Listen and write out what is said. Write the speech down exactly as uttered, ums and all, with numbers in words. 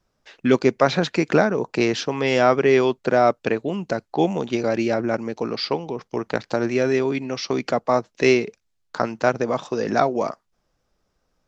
Lo que pasa es que, claro, que eso me abre otra pregunta. ¿Cómo llegaría a hablarme con los hongos? Porque hasta el día de hoy no soy capaz de cantar debajo del agua.